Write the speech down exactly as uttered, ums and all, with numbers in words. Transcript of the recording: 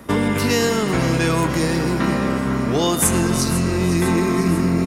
天留给我自己。